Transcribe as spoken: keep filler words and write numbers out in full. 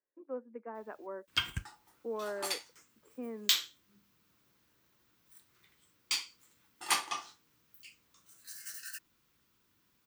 I think those are the guys that work for Kins.